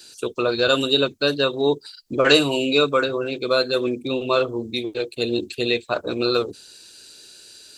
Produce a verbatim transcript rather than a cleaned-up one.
चुप लग जा रहा। मुझे लगता है जब वो बड़े होंगे और बड़े होने के बाद जब उनकी उम्र होगी, खेल खेले खा मतलब